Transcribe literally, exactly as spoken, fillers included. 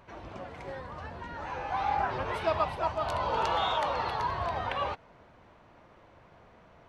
Stop up, stop up.